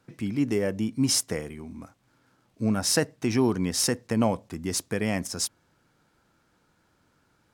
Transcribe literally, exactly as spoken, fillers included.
l'idea di Mysterium, una sette giorni e sette notti di esperienza